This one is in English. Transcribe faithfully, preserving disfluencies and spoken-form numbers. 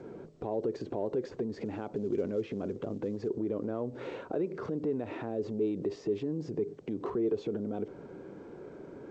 politics is politics. Things can happen that we don't know. She might have done things that we don't know. I think Clinton has made decisions that do create a certain amount of